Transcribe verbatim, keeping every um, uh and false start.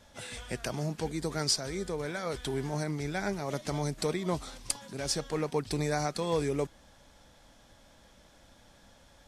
Estamos un poquito cansaditos, ¿verdad? Estuvimos en Milán, ahora estamos en Torino. Gracias por la oportunidad a todos. Dios lo